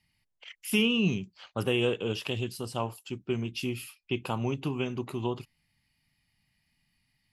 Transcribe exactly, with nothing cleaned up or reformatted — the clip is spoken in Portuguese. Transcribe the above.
Sim, mas daí eu eu acho que a rede social te permite ficar muito vendo o que os outros